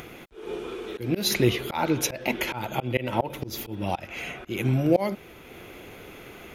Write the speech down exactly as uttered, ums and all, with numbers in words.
Genüsslich radelte Eckhart an den Autos vorbei, die im Morgen